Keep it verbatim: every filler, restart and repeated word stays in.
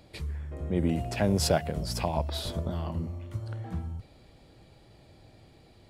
maybe ten seconds tops. Um,